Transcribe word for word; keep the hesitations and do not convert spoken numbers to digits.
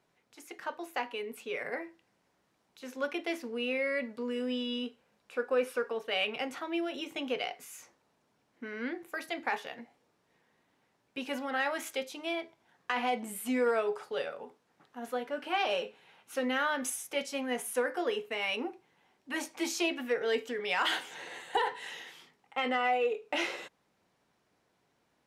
just a couple seconds here. Just look at this weird bluey turquoise circle thing and tell me what you think it is. Hmm? First impression. Because when I was stitching it, I had zero clue. I was like, okay, so now I'm stitching this circle-y thing. This, the shape of it really threw me off. And I...